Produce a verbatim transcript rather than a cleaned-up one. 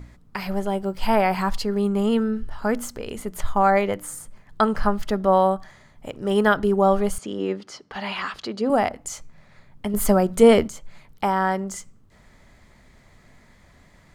I was like, okay, I have to rename Heartspace. It's hard. It's uncomfortable. It may not be well received, but I have to do it. And so I did. And